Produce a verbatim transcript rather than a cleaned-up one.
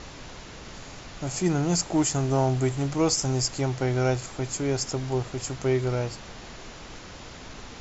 афина мне скучно дома быть не просто ни с кем поиграть в хочу я с тобой хочу поиграть